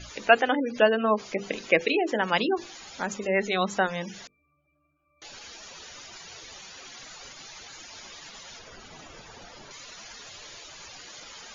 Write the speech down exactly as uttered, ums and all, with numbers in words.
El plátano es el plátano que, que fríe, es el amarillo, así le decimos también.